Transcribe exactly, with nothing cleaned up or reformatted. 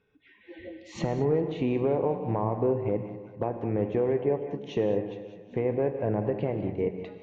Samuel Cheever of Marblehead, but the majority of the church favored another candidate.